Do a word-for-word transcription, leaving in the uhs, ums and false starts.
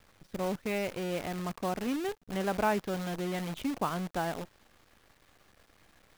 Stroke e Emma Corrin. Nella Brighton degli anni cinquanta